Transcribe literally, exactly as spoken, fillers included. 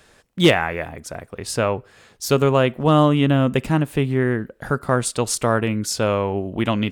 Yeah, yeah, exactly. So so they're like, well, you know, they kind of figure her car's still starting, so we don't need